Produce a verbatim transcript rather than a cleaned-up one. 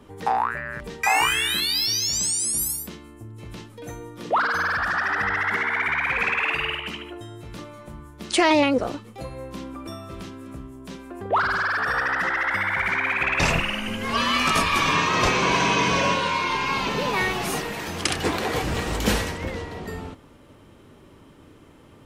Triangle.